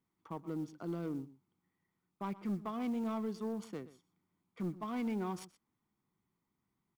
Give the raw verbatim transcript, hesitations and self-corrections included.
problems alone. By combining our resources, combining our